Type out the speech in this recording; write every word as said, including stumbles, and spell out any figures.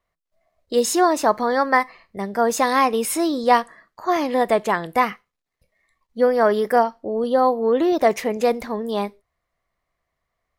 也希望小朋友们能够像爱丽丝一样快乐地长大，拥有一个无忧无虑的纯真童年。